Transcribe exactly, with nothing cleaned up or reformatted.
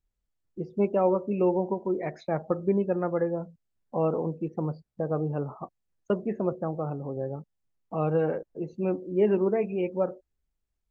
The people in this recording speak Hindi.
इसमें क्या होगा कि लोगों को कोई एक्स्ट्रा एफर्ट भी नहीं करना पड़ेगा, और उनकी समस्या का भी हल, सबकी समस्याओं का हल हो जाएगा। और इसमें ये ज़रूर है कि एक बार